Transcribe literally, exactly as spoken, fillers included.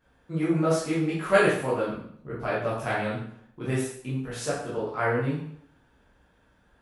You must give me credit for them, replied D'Artagnan, with his imperceptible irony.